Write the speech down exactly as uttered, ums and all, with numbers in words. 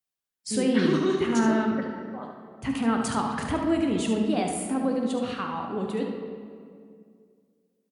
所嗯，以他他 cannot talk，他不会跟你说 yes，他不会跟你说好。我觉得